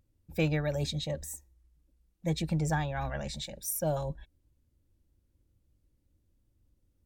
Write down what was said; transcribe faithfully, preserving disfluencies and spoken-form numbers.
figure relationships, that you can design your own relationships. So